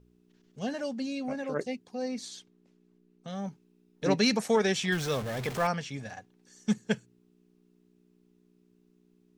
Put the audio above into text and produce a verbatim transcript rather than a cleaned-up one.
When it'll be, when That's it'll right. take place, well, it'll be before this year's over. I can promise you that.